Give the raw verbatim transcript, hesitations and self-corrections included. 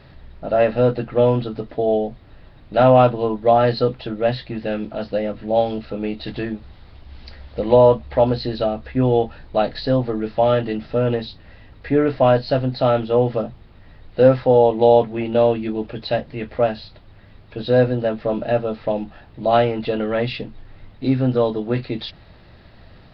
and I have heard the groans of the poor. Now I will rise up to rescue them, as they have longed for me to do. The Lord's promises are pure, like silver refined in furnace, purified seven times over. Therefore, Lord, we know you will protect the oppressed, preserving them from ever from lying generation, even though the wicked